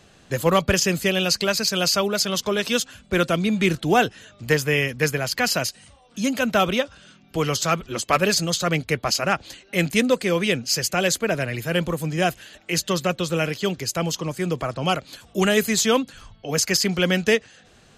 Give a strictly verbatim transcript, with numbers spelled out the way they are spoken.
De forma presencial en las clases, en las aulas, en los colegios, pero también virtual, desde, desde las casas. Y en Cantabria, pues los, los padres no saben qué pasará. Entiendo que o bien se está a la espera de analizar en profundidad estos datos de la región que estamos conociendo para tomar una decisión, o es que simplemente